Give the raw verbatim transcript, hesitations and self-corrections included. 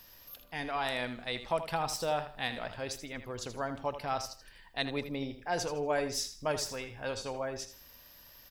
And I am a podcaster, and I host the Emperors of Rome podcast. And with me, as always, mostly as always,